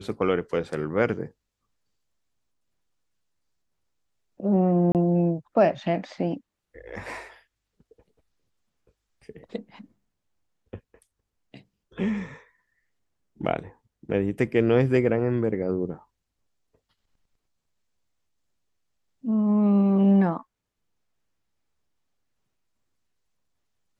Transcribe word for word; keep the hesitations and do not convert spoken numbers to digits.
esos colores puede ser el verde. Mm, puede ser, sí. Sí. Vale. Me dijiste que no es de gran envergadura. Mm, no.